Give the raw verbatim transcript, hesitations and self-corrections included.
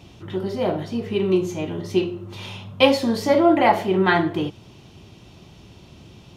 creo que se llama así, Firming Serum, sí. Es un serum reafirmante.